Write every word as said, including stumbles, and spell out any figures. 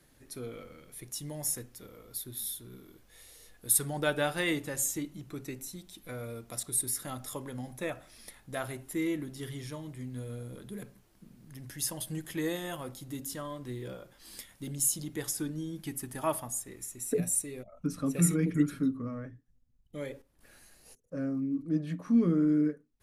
Euh, effectivement, cette, euh, ce, ce, ce mandat d'arrêt est assez hypothétique euh, parce que ce serait un tremblement de terre d'arrêter le dirigeant d'une de la d'une puissance nucléaire qui détient des, euh, des missiles hypersoniques, et cetera. Enfin, c'est, c'est, c'est assez... Euh, Ce serait un peu jouer avec le feu, quoi, ouais. Ouais. Euh, mais du coup, euh,